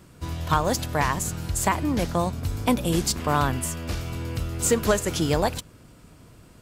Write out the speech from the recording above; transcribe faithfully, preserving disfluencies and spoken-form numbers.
polished brass, satin nickel, and aged bronze. Simplicity Electric